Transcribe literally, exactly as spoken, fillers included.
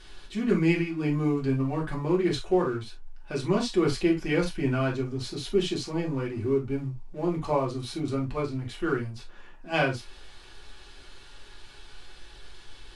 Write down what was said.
June immediately moved into more commodious quarters, as much to escape the espionage of the suspicious landlady who had been one cause of Sue's unpleasant experience, as